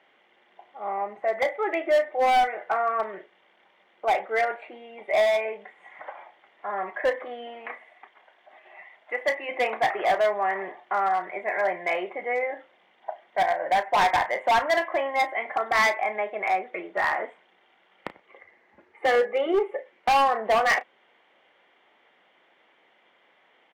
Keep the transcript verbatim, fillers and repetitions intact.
Um, so this would be good for um, like grilled cheese, eggs, um, cookies, just a few things that the other one um, isn't really made to do. So that's why I got this. So I'm going to clean this and come back and make an egg for you guys. So these um, donuts